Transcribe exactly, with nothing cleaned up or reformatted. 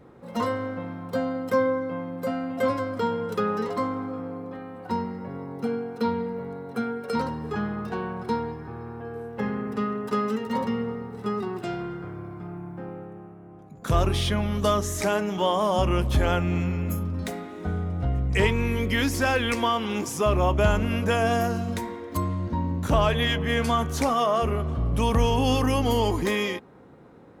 Karşımda sen varken en güzel manzara bende. Kalbim atar durur mu hiç?